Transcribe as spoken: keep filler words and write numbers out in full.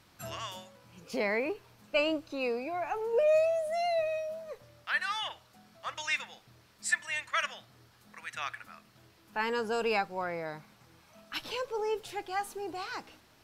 Hello? Jerry, thank you. You're amazing! I know! Unbelievable. Simply incredible. What are we talking about? Final Zodiac Warrior. I can't believe Trick asked me back.